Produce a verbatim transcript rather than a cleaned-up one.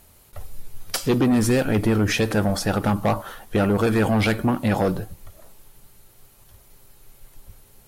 Ebenezer et Déruchette avancèrent d'un pas vers le révérend Jaquemin Hérode.